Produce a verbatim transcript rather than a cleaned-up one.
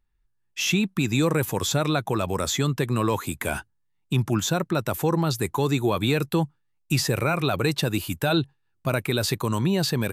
Xi pidió reforzar la colaboración tecnológica, impulsar plataformas de código abierto y cerrar la brecha digital para que las economías emergentes